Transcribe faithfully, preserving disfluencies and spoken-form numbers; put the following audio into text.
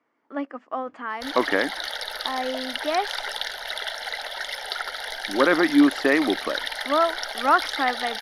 like, of all time. Okay. I guess... Whatever you say, we'll play. Well, Rock Style by